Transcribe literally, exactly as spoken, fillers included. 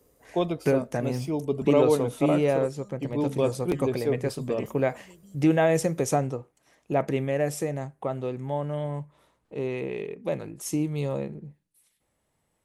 Códex también filosofía, esos pensamientos filosóficos que le mete a su película, de una vez empezando. La primera escena, cuando el mono, eh, bueno, el simio, el,